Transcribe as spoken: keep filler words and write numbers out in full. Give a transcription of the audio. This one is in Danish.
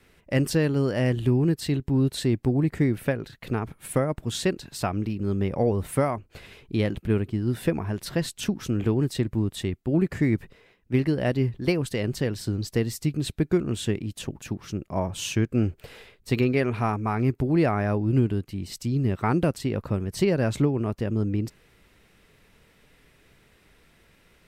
Antallet af lånetilbud til boligkøb faldt knap fyrre procent sammenlignet med året før. I alt blev der givet femoghalvtreds tusind lånetilbud til boligkøb, hvilket er det laveste antal siden statistikkens begyndelse i to tusind og sytten. Til gengæld har mange boligejere udnyttet de stigende renter til at konvertere deres lån og dermed mindske